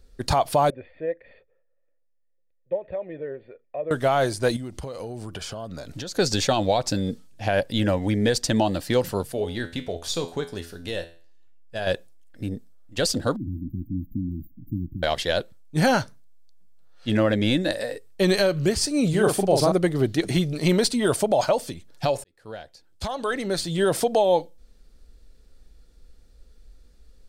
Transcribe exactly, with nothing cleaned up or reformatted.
your top five to six. Don't tell me there's other guys that you would put over Deshaun then. Just because Deshaun Watson had, you know, we missed him on the field for a full year, people so quickly forget that. I mean, Justin Herbert hasn't playoffs yet. Yeah. You know what I mean? And uh, missing a year of football is not that big of a deal. He he missed a year of football healthy. Healthy, correct. Tom Brady missed a year of football